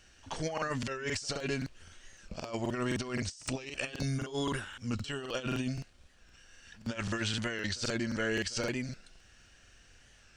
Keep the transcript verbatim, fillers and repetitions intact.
corner. Very excited. Uh, we're going to be doing Slate and Node material editing. That version is very exciting, very exciting.